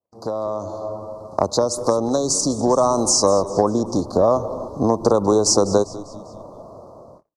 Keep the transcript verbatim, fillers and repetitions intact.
Că această nesiguranță politică nu trebuie să decidă